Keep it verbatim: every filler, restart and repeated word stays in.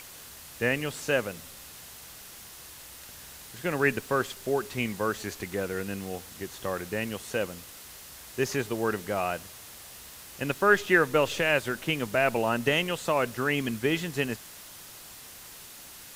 Daniel seven. We're just going to read the first fourteen verses together, and then we'll get started. Daniel seven. This is the word of God. In the first year of Belshazzar, king of Babylon, Daniel saw a dream and visions in his